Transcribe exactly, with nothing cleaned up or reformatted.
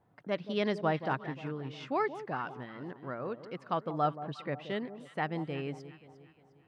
that he and his wife, Doctor Julie Schwartz Gottman, wrote. It's called The Love Prescription, Seven Days